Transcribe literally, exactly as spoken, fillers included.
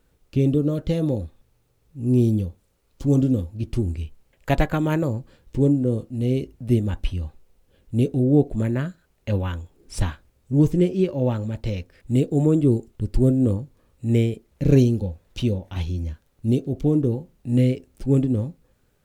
kendo notemo ng'inyo thuondno gi tunge. Kata kamano, thuondno ne dhi mapiyo. Ne owuok mana e wang' sa. Ruoth ne iye owang' matek. Ne omonjo to thuondno ne ringo piyo ahinya. Ne opondo ne thuondno